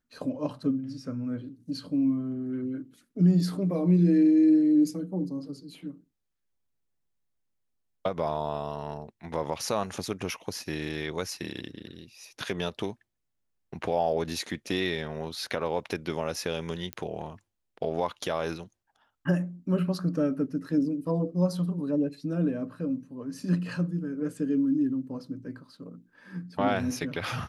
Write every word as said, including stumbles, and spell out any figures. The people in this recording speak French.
Ils seront hors top dix à mon avis. Ils seront, euh, Mais ils seront parmi les cinquante, hein, ça c'est sûr. Ah ben, on va voir ça, hein. De toute façon, là, je crois que c'est ouais, c'est c'est très bientôt. On pourra en rediscuter et on se calera peut-être devant la cérémonie pour, euh, pour voir qui a raison. Ouais, moi, je pense que tu as, peut-être raison. Enfin, on pourra surtout regarder la finale et après, on pourra aussi regarder la, la cérémonie et là, on pourra se mettre d'accord sur, sur les Ouais, c'est vainqueurs. clair.